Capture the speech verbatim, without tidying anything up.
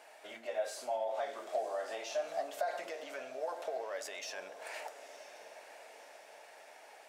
You get a small hyperpolarization, and in fact you get even more polarization